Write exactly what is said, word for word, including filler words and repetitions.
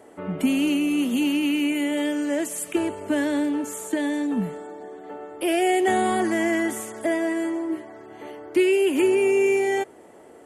Die hele skepping sing en alles in die